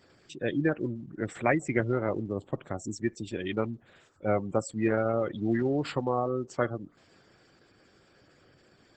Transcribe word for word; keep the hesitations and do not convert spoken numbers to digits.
erinnert und äh, fleißiger Hörer unseres Podcasts ist, wird sich erinnern, ähm, dass wir Jojo schon mal zweitausend